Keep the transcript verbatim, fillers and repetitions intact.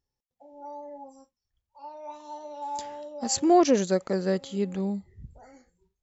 а сможешь заказать еду